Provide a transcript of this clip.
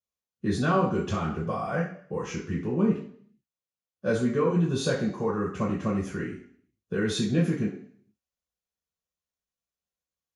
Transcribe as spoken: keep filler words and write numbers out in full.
Is now a good time to buy, or should people wait? As we go into the second quarter of twenty twenty-three, there is significant